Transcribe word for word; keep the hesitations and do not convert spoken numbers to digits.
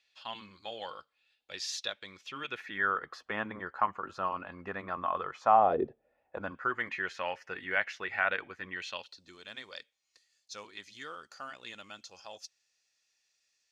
hum more by stepping through the fear, expanding your comfort zone, and getting on the other side, and then proving to yourself that you actually had it within yourself to do it anyway. So if you're currently in a mental health